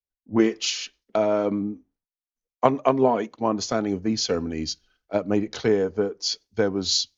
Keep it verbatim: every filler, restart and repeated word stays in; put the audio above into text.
which, um, un unlike my understanding of these ceremonies, uh, made it clear that there was